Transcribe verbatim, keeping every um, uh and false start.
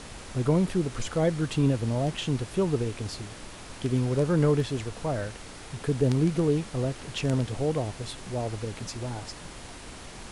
By going through the prescribed routine of an election to fill the vacancy, giving whatever notice is required, you could then legally elect a chairman to hold office while the vacancy lasts.